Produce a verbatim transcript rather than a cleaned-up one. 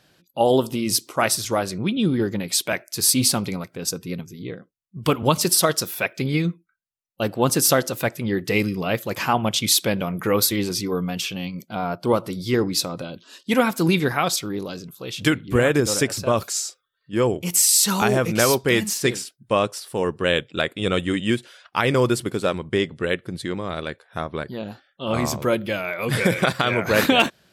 all of these prices rising, we knew we were going to expect to see something like this at the end of the year. But once it starts affecting you, like once it starts affecting your daily life, like how much you spend on groceries, as you were mentioning, uh, throughout the year, we saw that. You don't have to leave your house to realize inflation. Dude, you bread is six bucks. Yo, it's so I have expensive. Never paid six bucks for bread. Like, you know, you use, I know this because I'm a big bread consumer. I like have like, yeah. Oh, he's um, a bread guy. Okay. I'm yeah. a bread guy.